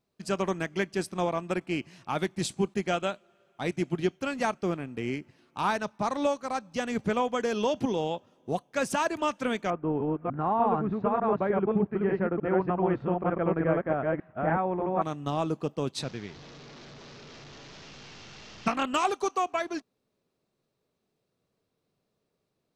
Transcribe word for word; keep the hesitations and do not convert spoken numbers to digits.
చదవడం నెగ్లెక్ట్ చేస్తున్న వారందరికీ ఆ వ్యక్తి స్ఫూర్తి కాదా? అయితే ఇప్పుడు చెప్తున్నాను జాగ్రత్తగానండి, ఆయన పరలోక రాజ్యానికి పిలువబడే లోపల ఒక్కసారి మాత్రమే కాదు, తన నాలుకతో చదివి తన నాలుకతో బైబిల్